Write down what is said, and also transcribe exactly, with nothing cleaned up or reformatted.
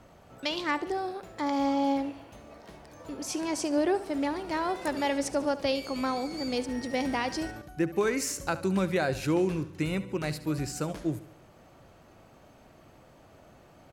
Bem rápido, é... Sim, é seguro, foi bem legal. Foi a primeira vez que eu voltei com uma urna mesmo, de verdade. Depois, a turma viajou no tempo na exposição O